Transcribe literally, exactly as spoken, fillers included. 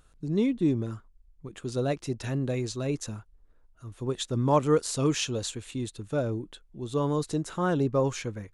The new Duma, which was elected ten days later, and for which the moderate socialists refused to vote, was almost entirely Bolshevik.